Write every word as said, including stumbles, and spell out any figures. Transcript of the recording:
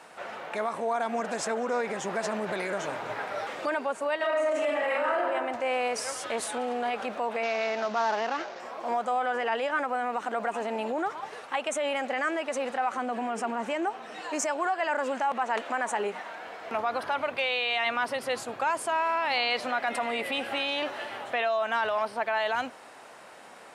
Que va a jugar a muerte seguro y que en su casa es muy peligroso. Bueno, Pozuelo es el siguiente rival, obviamente es, es un equipo que nos va a dar guerra. Como todos los de la liga, no podemos bajar los brazos en ninguno. Hay que seguir entrenando, hay que seguir trabajando como lo estamos haciendo y seguro que los resultados van a salir. Nos va a costar porque además es, es su casa, es una cancha muy difícil, pero nada, lo vamos a sacar adelante.